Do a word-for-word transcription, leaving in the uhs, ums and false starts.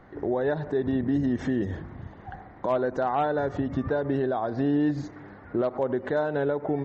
ويهتدي به فيه. قال تعالى في كتابه العزيز: لقد كان لكم